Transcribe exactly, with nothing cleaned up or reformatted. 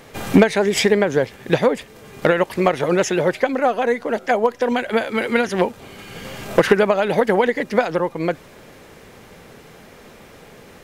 ما غادي تشري ما بزاف الحوت، راه الوقت ما رجعوا الناس الحوت كامل راه غادي يكون حتى هو اكثر من من اسبوع. واش دابا الحوت هو اللي كيتباع دروك.